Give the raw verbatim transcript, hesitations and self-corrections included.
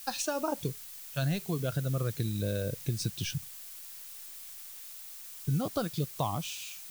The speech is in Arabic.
حساباته، عشان هيك هو بياخذها مره كل كل ست اشهر. النقطه ال ثلاثة عشر